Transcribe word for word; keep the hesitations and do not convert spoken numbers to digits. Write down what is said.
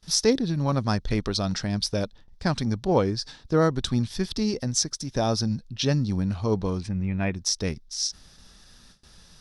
stated in one of my papers on tramps that, counting the boys, there are between fifty and sixty thousand genuine hobos in the United States.